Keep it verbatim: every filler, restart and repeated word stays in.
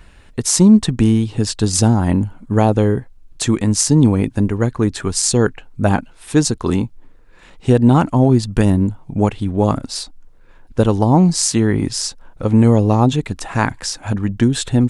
It seemed to be his design rather to insinuate than directly to assert that, physically, he had not always been what he was, that a long series of neurologic attacks had reduced him